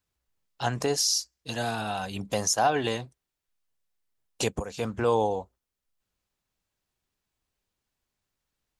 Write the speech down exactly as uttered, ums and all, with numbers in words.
Antes era impensable que, por ejemplo,